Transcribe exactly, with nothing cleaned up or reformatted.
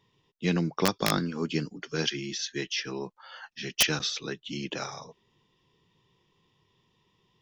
Jenom klapání hodin u dveří svědčilo, že čas letí dál.